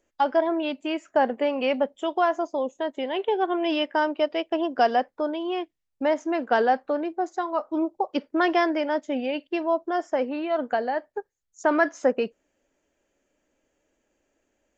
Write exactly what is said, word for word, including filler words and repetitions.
अगर हम ये चीज कर देंगे, बच्चों को ऐसा सोचना चाहिए ना कि अगर हमने ये काम किया तो ये कहीं गलत तो नहीं है, मैं इसमें गलत तो नहीं फंस जाऊंगा। उनको इतना ज्ञान देना चाहिए कि वो अपना सही और गलत समझ सके।